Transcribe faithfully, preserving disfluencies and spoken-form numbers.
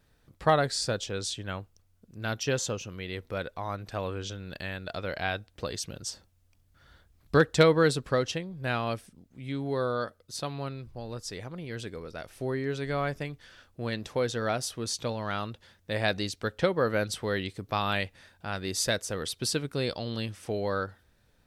products such as, you know, not just social media, but on television and other ad placements. Bricktober is approaching. Now, if you were someone, well, let's see, how many years ago was that? Four years ago, I think, when Toys R Us was still around, they had these Bricktober events where you could buy uh, these sets that were specifically only for